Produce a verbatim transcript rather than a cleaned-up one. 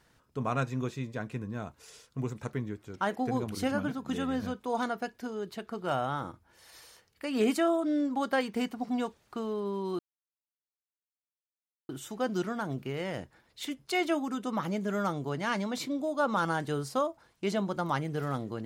또 많아진 것이지 않겠느냐. 무슨 답변이었죠. 아니, 그거 제가 그래서 그 점에서 네. 또 하나 팩트 체크가 그러니까 예전보다 이 데이터 폭력 그 수가 늘어난 게 실제적으로도 많이 늘어난 거냐 아니면 신고가 많아져서 예전보다 많이 늘어난 거냐.